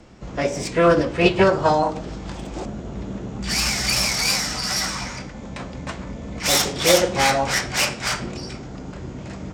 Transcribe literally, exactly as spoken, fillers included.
Place the screw in the pre-drilled hole. Secure the paddle.